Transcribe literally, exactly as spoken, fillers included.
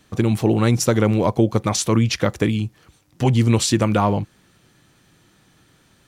jenom follow na Instagramu a koukat na storíčka, který podivnosti tam dávám.